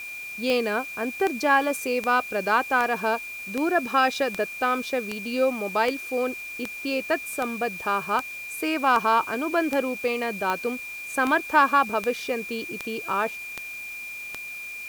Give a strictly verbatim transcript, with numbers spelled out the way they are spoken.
येन अन्तर्जाल सेवा प्रदातारः दूरभाष दत्तांश वीडियो मोबाइल फोन इत्येतत्सम्बद्धाः सेवाः अनुबन्धरूपेण दातुं समर्थाः भविष्यन्ति इति आश्